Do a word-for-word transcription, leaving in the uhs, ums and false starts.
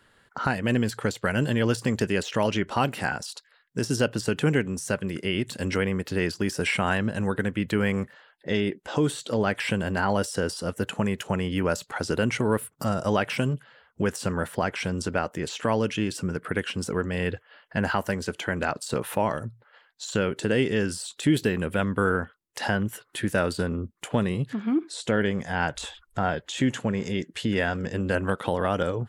Hi, my name is Chris Brennan, and you're listening to the Astrology Podcast. This is episode two hundred seventy-eight, and joining me today is Lisa Scheim, and we're going to be doing a post-election analysis of the twenty twenty U S presidential ref- uh, election with some reflections about the astrology, some of the predictions that were made, and how things have turned out so far. So today is Tuesday, November tenth, twenty twenty, mm-hmm. starting at uh, two twenty-eight p.m. in Denver, Colorado.